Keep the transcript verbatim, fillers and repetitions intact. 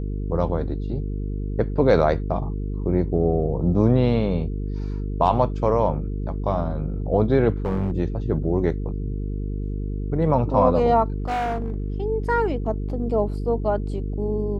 뭐라고 해야 되지? 예쁘게 나 있다. 그리고 눈이 마머처럼 약간 어디를 보는지 사실 모르겠거든. 흐리망탕하다 그게 보니까. 약간 흰 자위 같은 게 없어가지고